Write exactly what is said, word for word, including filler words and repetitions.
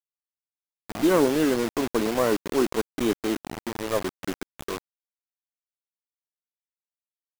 Я умеренный тон понимаю. Ой, прости, это не надо.